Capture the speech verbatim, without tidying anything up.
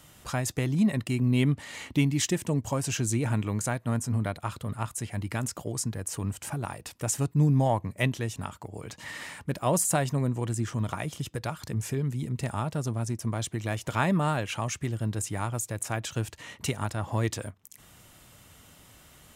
Preis Berlin entgegennehmen, den die Stiftung Preußische Seehandlung seit neunzehnhundertachtundachtzig an die ganz Großen der Zunft verleiht. Das wird nun morgen endlich nachgeholt. Mit Auszeichnungen wurde sie schon reichlich bedacht, im Film wie im Theater. So war sie zum Beispiel gleich dreimal Schauspielerin des Jahres der Zeitschrift Theater heute.